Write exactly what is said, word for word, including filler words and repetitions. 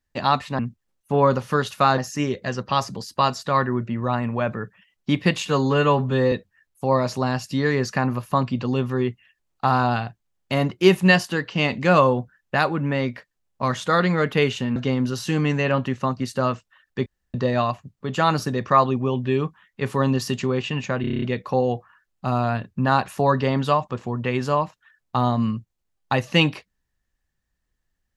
option for the first five I see as a possible spot starter would be Ryan Weber. He pitched a little bit for us last year. He has kind of a funky delivery. Uh, and if Nestor can't go, that would make our starting rotation games, assuming they don't do funky stuff, big day off, which honestly they probably will do if we're in this situation to try to get Cole uh, not four games off, but four days off. Um, I think